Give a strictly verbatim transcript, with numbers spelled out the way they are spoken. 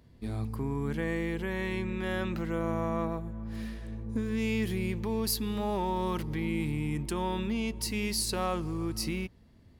Jacurei remembra viribus morbi domiti saluti.